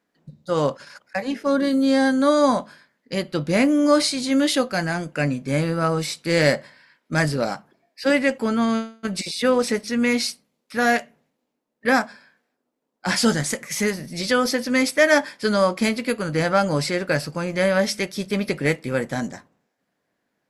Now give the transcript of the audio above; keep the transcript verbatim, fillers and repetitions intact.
えっと、カリフォルニアの、えっと、弁護士事務所かなんかに電話をして、まずは、それでこの事情を説明したら、あ、そうだ、せせ事情を説明したら、その検事局の電話番号を教えるからそこに電話して聞いてみてくれって言われたんだ。